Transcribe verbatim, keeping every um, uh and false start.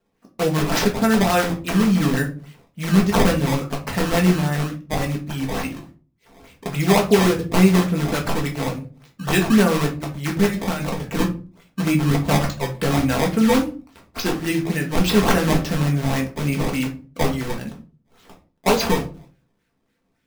over six hundred dollars in a year, you need to send them a ten ninety-nine N E C. If you walk away with anything from this episode again, just know that if you pick a contractor, you need to request a W nine from them, so that you can eventually send them ten ninety-nine N E C on your end. Also,